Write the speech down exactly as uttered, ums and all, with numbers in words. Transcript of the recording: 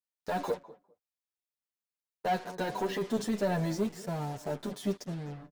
T'as accroché tout de suite à la musique, ça, ça a tout de suite... Euh...